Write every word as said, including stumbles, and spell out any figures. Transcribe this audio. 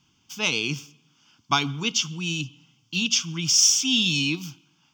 faith by which we each receive